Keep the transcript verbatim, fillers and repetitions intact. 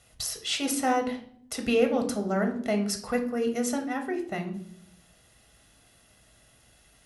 She said, to be able to learn things quickly isn't everything.